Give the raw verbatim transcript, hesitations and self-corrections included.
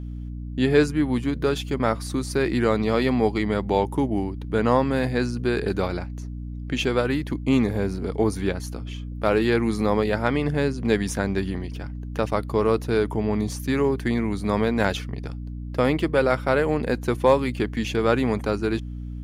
یه حزبی وجود داشت که مخصوص ایرانی‌های مقیم باکو بود به نام حزب عدالت. پیشوری تو این حزب عضویت داشت. برای روزنامه همین حزب نویسندگی میکرد. تفکرات کمونیستی رو تو این روزنامه نشر میداد. تا اینکه بالاخره اون اتفاقی که پیشوری منتظرش